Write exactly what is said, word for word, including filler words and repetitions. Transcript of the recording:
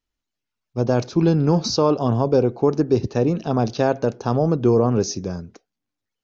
و در طول نه سال آنها به رکورد بهترین عملکرد در تمام دوران رسیدند.